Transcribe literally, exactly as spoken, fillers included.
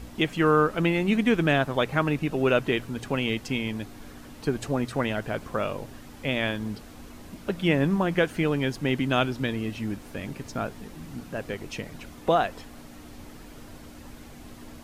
if you're, I mean, and you can do the math of like how many people would update from the twenty eighteen to the twenty twenty iPad Pro, and again, my gut feeling is maybe not as many as you would think. It's not that big a change, but